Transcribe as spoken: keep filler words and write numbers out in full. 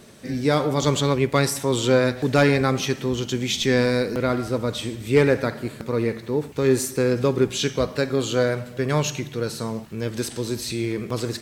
Ja uważam, Szanowni Państwo, że udaje nam się tu rzeczywiście realizować wiele takich projektów. To jest dobry przykład tego, że pieniążki, które są w dyspozycji Mazowieckiego